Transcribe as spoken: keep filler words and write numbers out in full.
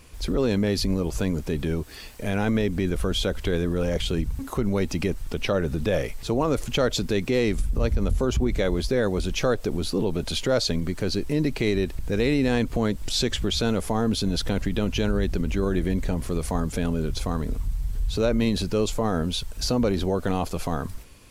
It's a really amazing little thing that they do, and I may be the first secretary that really actually couldn't wait to get the chart of the day. So one of the charts that they gave, like in the first week I was there, was a chart that was a little bit distressing because it indicated that eighty-nine point six percent of farms in this country don't generate the majority of income for the farm family that's farming them. So that means that those farms, somebody's working off the farm.